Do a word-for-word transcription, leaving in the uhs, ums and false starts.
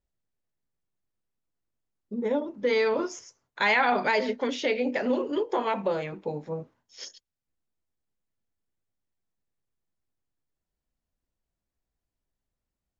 Meu Deus. Aí, ó, a gente, quando chega em casa, não, não toma banho, povo.